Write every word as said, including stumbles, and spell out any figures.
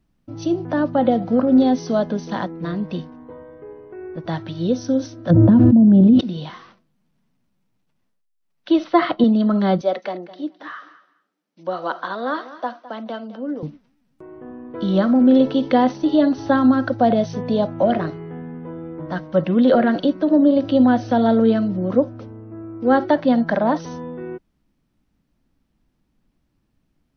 cinta pada gurunya suatu saat nanti. Tetapi Yesus tetap memilih dia. Kisah ini mengajarkan kita bahwa Allah tak pandang bulu. Ia memiliki kasih yang sama kepada setiap orang. Tak peduli orang itu memiliki masa lalu yang buruk, watak yang keras,